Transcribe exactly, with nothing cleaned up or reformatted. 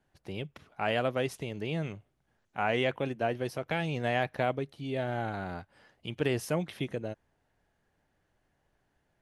tempo, aí ela vai estendendo, aí a qualidade vai só caindo, aí acaba que a impressão que fica da